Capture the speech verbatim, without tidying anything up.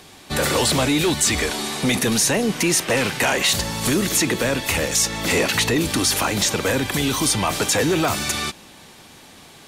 Der Rosmarie Luziger mit dem Sentis Berggeist. Würziger Bergkäse, hergestellt aus feinster Bergmilch aus dem Appenzellerland.